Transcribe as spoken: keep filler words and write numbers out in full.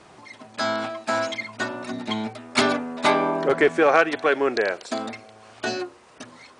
Okay, Phil, how do you play Moondance?